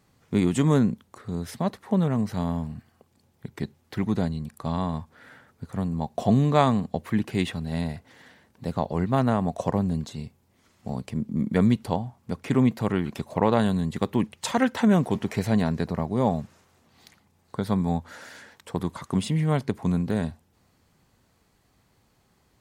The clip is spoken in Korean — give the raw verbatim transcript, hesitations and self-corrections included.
요즘은 그 스마트폰을 항상 이렇게 들고 다니니까 그런 뭐 건강 어플리케이션에 내가 얼마나 뭐 걸었는지 뭐 이렇게 몇 미터, 몇 킬로미터를 이렇게 걸어 다녔는지가 또 차를 타면 그것도 계산이 안 되더라고요. 그래서 뭐 저도 가끔 심심할 때 보는데